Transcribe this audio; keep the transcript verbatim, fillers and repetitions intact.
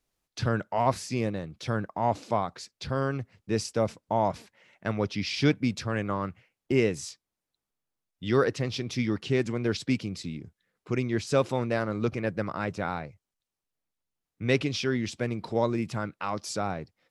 turn off C N N, turn off Fox, turn this stuff off. And what you should be turning on is your attention to your kids when they're speaking to you, putting your cell phone down and looking at them eye to eye, making sure you're spending quality time outside,